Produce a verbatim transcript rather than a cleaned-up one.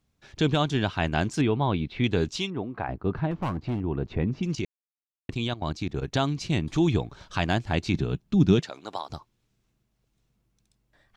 这标志着海南自由贸易区的金融改革开放进入了全新阶段。听央广记者张倩、朱勇、海南台记者杜德成的报道。